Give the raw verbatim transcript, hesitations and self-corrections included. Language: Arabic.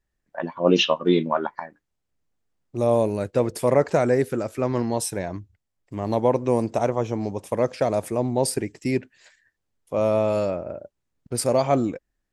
بقالي حوالي شهرين ولا حاجة. لا والله. طب اتفرجت على ايه في الافلام المصري يا عم؟ ما انا برضو انت عارف عشان ما بتفرجش على افلام مصري كتير. ف بصراحة